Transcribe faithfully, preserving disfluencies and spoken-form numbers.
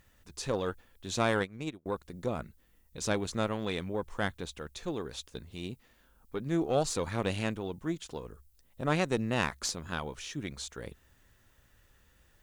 the tiller, desiring me to work the gun, as I was not only a more practiced artillerist than he, but knew also how to handle a breech-loader, and I had the knack, somehow, of shooting straight.